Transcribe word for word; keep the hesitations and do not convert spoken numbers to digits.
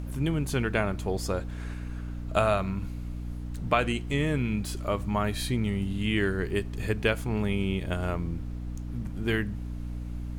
the Newman Center down in Tulsa. Um, by the end of my senior year, it had definitely um, there.